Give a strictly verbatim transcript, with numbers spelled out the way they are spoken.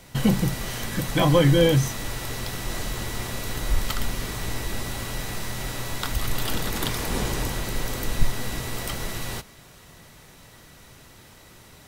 Not like this.